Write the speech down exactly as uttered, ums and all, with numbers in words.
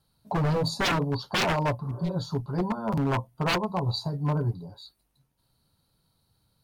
Comença a buscar a la propina suprema amb la prova de les set meravelles.